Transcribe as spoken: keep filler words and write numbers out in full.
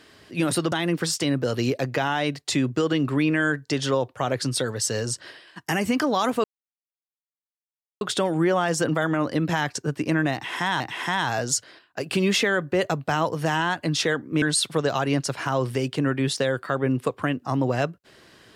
You know, so the Binding for Sustainability, a guide to building greener digital products and services. And I think a lot of folks Folks don't realize the environmental impact that the internet ha- has. Uh, can you share a bit about that and share mirrors for the audience of how they can reduce their carbon footprint on the web?